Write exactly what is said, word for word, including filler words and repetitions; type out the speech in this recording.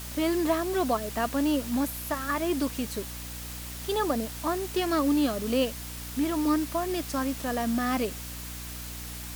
Film राम्रो भए तापनि म साह्रै दुखी छु किनभने अन्त्यमा उनीहरूले मेरो मनपर्ने चरित्रलाई मारे।